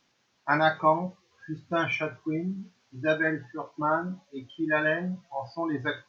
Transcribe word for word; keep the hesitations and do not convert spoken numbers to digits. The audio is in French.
Anna Camp, Justin Chatwin, Isabelle Fuhrman et Kyle Allen en sont les acteurs.